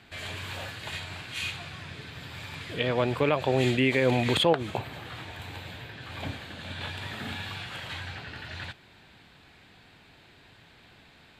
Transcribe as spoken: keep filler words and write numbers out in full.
Ewan ko lang kung hindi kayo busog.